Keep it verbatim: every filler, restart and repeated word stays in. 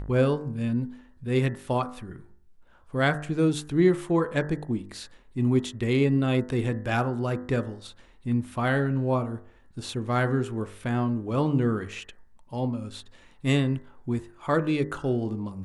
Well, then, they had fought through. For after those three or four epic weeks, in which day and night they had battled like devils, in fire and water, the survivors were found well nourished, almost, and with hardly a cold among them.